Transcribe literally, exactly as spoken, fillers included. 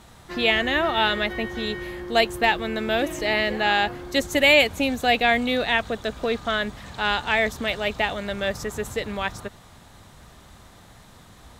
Piano. Um, I think he likes that one the most, and uh, just today it seems like our new app with the koi pond, uh, Iris might like that one the most, just to sit and watch the